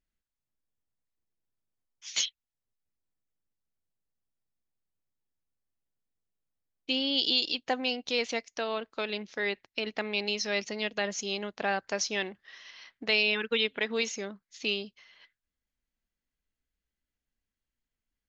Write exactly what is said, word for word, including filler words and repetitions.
Sí, y, y también que ese actor, Colin Firth, él también hizo El Señor Darcy en otra adaptación de Orgullo y Prejuicio. Sí,